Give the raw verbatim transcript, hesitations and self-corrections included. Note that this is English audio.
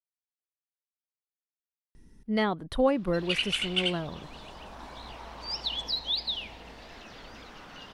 Now the toy bird was to sing alone.